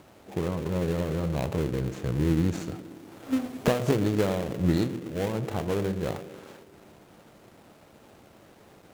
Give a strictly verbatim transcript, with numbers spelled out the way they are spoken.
我要要要要拿到一点钱，没有意思。但是人家名，我很坦白跟人讲，